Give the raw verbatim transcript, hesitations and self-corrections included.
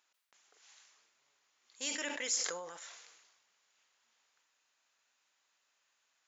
игры престолов